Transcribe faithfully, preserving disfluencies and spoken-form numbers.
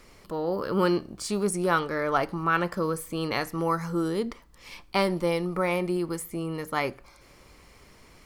When she was younger, like, Monica was seen as more hood, and then Brandy was seen as, like,